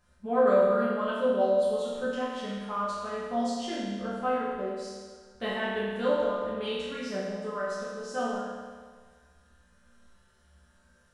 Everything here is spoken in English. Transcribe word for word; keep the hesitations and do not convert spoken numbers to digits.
Moreover, in one of the walls was a projection caused by a false chimney or fireplace that had been filled up and made to resemble the rest of the cellar.